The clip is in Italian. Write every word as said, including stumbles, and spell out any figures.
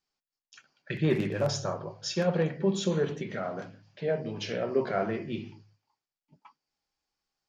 Ai piedi della statua si apre il pozzo verticale che adduce al locale I.